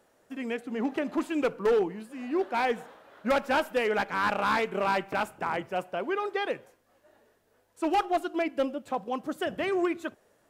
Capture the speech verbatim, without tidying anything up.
sitting next to me who can cushion the blow. You see, you guys, you are just there. You're like, ah, right, right, just die, just die. We don't get it. So what was it made them the top one percent? They reach a